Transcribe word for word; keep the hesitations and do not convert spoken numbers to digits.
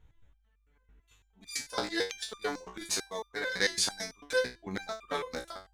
Bisitariek historia murgiltzeko aukera ere izanen dute gune natural honetan.